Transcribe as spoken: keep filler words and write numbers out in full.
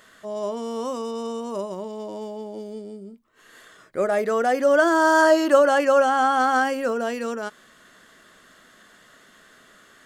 Dorai dorai dorai dorai dorai dorai dorai